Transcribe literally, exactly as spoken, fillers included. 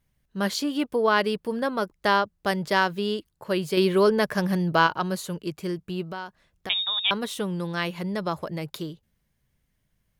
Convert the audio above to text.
ꯃꯁꯤꯒꯤ ꯄꯨꯋꯥꯔꯤ ꯄꯨꯝꯅꯃꯛꯇ ꯄꯟꯖꯥꯕꯤ ꯈꯣꯏꯖꯩꯔꯣꯜꯅ ꯈꯪꯍꯟꯕ ꯑꯃꯁꯨꯡ ꯏꯊꯤꯜ ꯄꯤꯕ ꯑꯃꯁꯨꯡ ꯅꯨꯡꯉꯥꯏꯍꯟꯅꯕ ꯍꯣꯠꯅꯈꯤ꯫